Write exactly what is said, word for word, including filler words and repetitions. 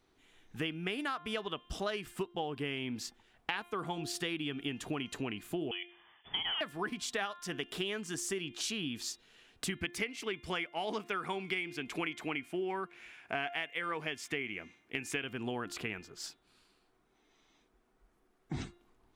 they may not be able to play football games at their home stadium in twenty twenty-four. They have reached out to the Kansas City Chiefs to potentially play all of their home games in twenty twenty-four uh, at Arrowhead Stadium instead of in Lawrence, Kansas.